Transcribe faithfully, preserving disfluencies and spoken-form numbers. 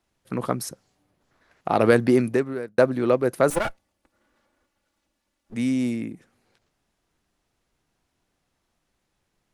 ألفين وخمسة. عربية البي ام دبليو دبليو الابيض فازرق دي.